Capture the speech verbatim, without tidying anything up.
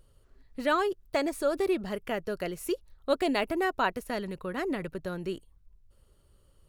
రాయ్ తన సోదరి బర్ఖాతో కలిసి ఒక నటనా పాఠశాలను కూడా నడుపుతోంది.